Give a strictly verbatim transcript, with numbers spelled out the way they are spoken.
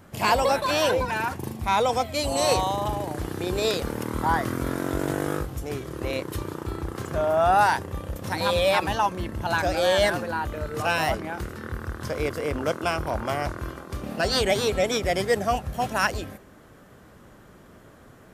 ขาลงก็กิ้งนะขาลงก็กิ้งนี่มีนี่ใช่นี่นี่เธอเธอเอมทำให้เรามีพลังเธอเอมเวลาเดินรอบเนี้ยเธอเอมเธอเอมรสมากหอมมากไหนอีกไหนอีกไหนอีกไหนนี่เป็นห้องห้องพระอีก